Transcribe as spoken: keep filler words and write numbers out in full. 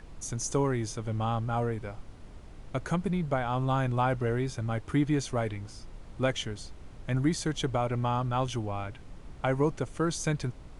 and stories of Imam al-Rida, accompanied by online libraries and my previous writings, lectures, and research about Imam al-Jawad. I wrote the first sentence